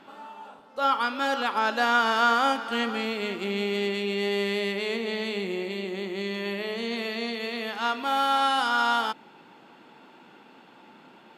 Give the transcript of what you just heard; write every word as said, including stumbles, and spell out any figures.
طعم العلاقم أما